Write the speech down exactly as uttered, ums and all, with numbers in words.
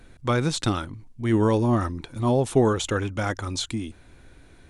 By this time, we were alarmed, and all four started back on ski.